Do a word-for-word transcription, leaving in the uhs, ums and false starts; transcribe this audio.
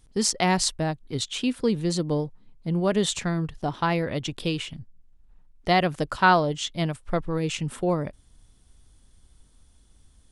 This aspect is chiefly visible in what is termed the higher education, that of the college and of preparation for it.